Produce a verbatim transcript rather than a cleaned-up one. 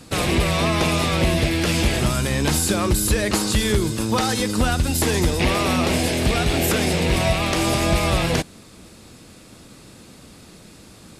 Running to some sex Jew while you clap and sing along, clap and sing along.